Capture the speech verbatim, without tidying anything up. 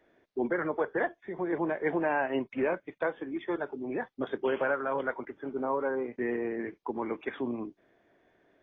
Bomberos no puede esperar, es una, es una entidad que está al servicio de la comunidad. No se puede parar la, la construcción de una obra de, de como lo que es un